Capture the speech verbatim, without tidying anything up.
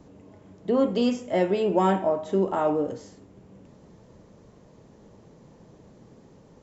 do this every one or two hours